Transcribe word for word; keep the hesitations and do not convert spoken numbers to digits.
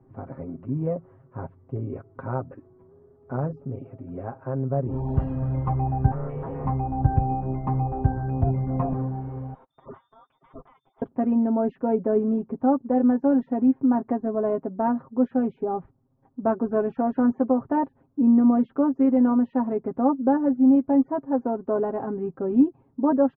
فرهنگی هفته قبل از مهریه انوری. بزرگترین نمایشگاه دائمی کتاب در مزار شریف مرکز ولایت بلخ گشایش یافت. به گزارش آژانس باختر، این نمایشگاه زیر نام شهر کتاب به هزینه پانصد هزار دلار آمریکایی با داشت